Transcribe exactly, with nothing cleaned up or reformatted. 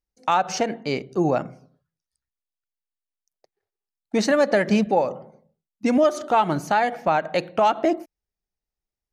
Option A, one. Question number thirty-four. The most common site for ectopic